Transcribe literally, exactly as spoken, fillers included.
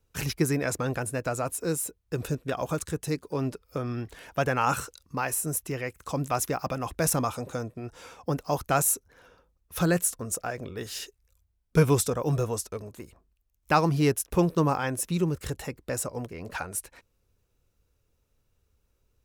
rechtlich gesehen erstmal ein ganz netter Satz ist, empfinden wir auch als Kritik und ähm, weil danach meistens direkt kommt, was wir aber noch besser machen könnten. Und auch das verletzt uns eigentlich, bewusst oder unbewusst irgendwie. Darum hier jetzt Punkt Nummer eins, wie du mit Kritik besser umgehen kannst.